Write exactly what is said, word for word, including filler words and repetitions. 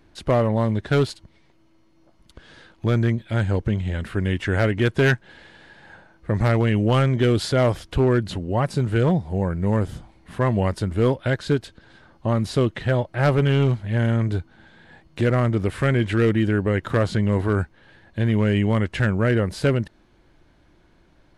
spot along the coast, lending a helping hand for nature. How to get there? From Highway one, go south towards Watsonville, or north from Watsonville. Exit on Soquel Avenue and get onto the frontage road either by crossing over. Anyway, you want to turn right on seventeen.